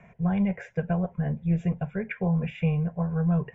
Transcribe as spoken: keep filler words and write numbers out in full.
Linux development using a virtual machine or remote